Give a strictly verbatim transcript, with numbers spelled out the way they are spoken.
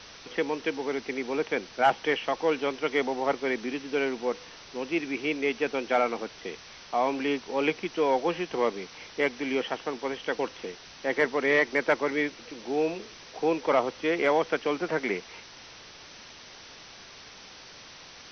মন্তব্য করে তিনি বলেছেন, রাষ্ট্রের সকল যন্ত্রকে ব্যবহার করে বিরোধী দলের উপর নজিরবিহীন নির্যাতন চালানো হচ্ছে। আওয়ামী লীগ অলিখিত অঘোষিতভাবে একদলীয় শাসন প্রতিষ্ঠা করছে। একের পর এক নেতাকর্মীর গুম খুন করা হচ্ছে। এই অবস্থা চলতে থাকলে